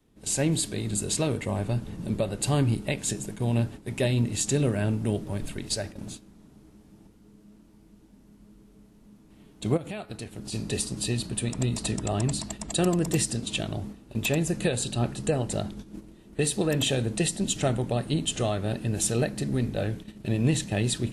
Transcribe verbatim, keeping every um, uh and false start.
the same speed as the slower driver, and by the time he exits the corner, the gain is still around zero point three seconds. To work out the difference in distances between these two lines, turn on the distance channel and change the cursor type to delta. This will then show the distance travelled by each driver in the selected window, and in this case we